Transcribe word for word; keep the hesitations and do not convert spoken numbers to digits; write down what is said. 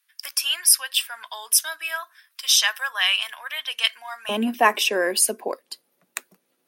The team switched from Oldsmobile to Chevrolet in order to get more manufacturer support.